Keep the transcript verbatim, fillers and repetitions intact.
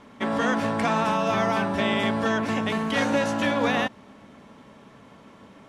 Color on paper and give this to it.